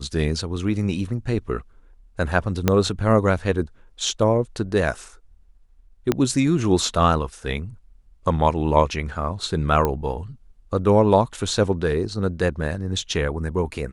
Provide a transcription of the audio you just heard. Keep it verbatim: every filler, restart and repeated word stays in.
Those days I was reading the evening paper and happened to notice a paragraph headed, "Starved to Death." It was the usual style of thing, a model lodging house in Marylebone, a door locked for several days, and a dead man in his chair when they broke in.